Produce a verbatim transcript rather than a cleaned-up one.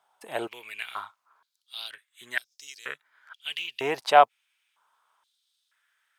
elbow ᱢᱮᱱᱟᱜᱼᱟ ᱟᱨ ᱤᱧᱟᱹᱜ ᱛᱤᱨᱮ ᱟᱹᱰᱤ ᱰᱷᱮᱨ ᱪᱟᱯ